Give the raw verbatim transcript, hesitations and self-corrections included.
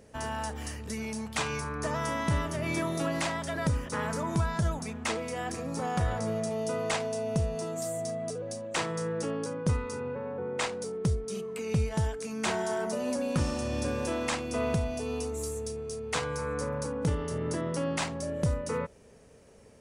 rin kita. Ngayong wala ka na, araw-araw ika'y aking mamimiss. Ika'y aking mamimiss.